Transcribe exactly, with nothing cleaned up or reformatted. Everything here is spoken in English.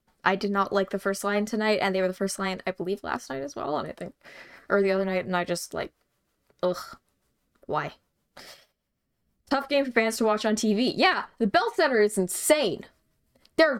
I did not like the first Lion tonight, and they were the first Lion, I believe, last night as well, and I think, or the other night, and I just, like, ugh, why? Tough game for fans to watch on T V. Yeah, the Bell Center is insane. There are